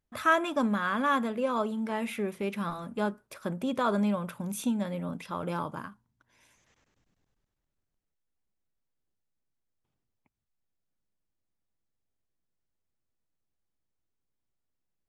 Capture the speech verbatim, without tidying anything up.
它那个麻辣的料应该是非常要很地道的那种重庆的那种调料吧？